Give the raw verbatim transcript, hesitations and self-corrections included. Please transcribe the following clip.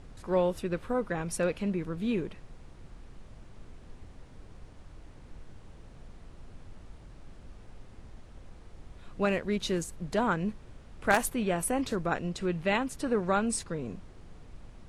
scroll through the program so it can be reviewed. When it reaches Done, press the Yes Enter button to advance to the Run screen.